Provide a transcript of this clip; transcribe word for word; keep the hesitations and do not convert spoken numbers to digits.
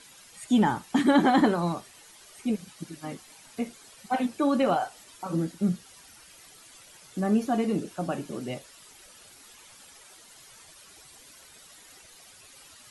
好きな、あの、好きな人じゃない。え、バリ島では、あ、ごめんなさい。うん。何されるんですか、バリ島で。